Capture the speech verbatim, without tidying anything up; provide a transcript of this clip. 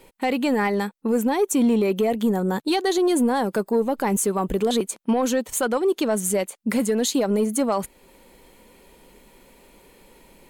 Оригинально. Вы знаете, Лилия Георгиновна, я даже не знаю, какую вакансию вам предложить. Может, в садовники вас взять? Гаденыш явно издевался.